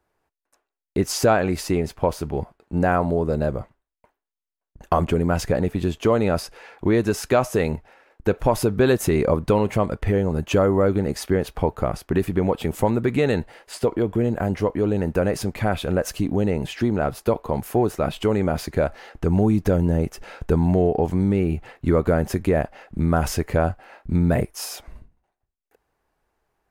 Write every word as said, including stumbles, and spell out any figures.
it certainly seems possible now more than ever. I'm Johnny Massacre, and if you're just joining us, we are discussing the possibility of Donald Trump appearing on the Joe Rogan Experience podcast. But if you've been watching from the beginning, stop your grinning and drop your linen, donate some cash, and let's keep winning. Streamlabs.com forward slash Johnny Massacre. The more you donate, the more of me you are going to get. Massacre mates.